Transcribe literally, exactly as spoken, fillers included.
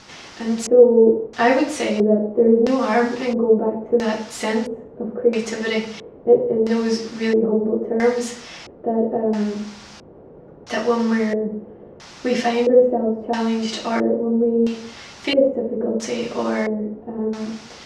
And so I would say that there is no harm in going back to that sense of creativity in, in those really humble terms, that um, that when we're, we find ourselves challenged, or when we face difficulty, or um,